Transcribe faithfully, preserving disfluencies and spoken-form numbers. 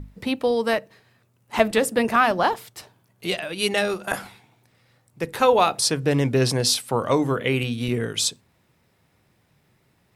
people that have just been kind of left. Yeah, you know, the co-ops have been in business for over eighty years.